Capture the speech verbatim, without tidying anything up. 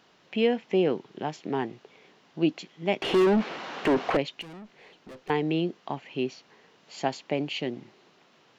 Pierre failed last month, which led him to question the timing of his suspension.